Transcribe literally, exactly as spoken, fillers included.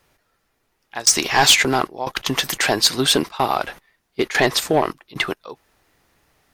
As the astronaut walked into the translucent pod, it transformed into an oak.